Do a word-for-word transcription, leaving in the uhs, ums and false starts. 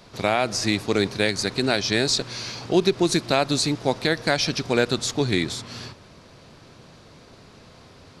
e foram entregues aqui na agência ou depositados em qualquer caixa de coleta dos Correios.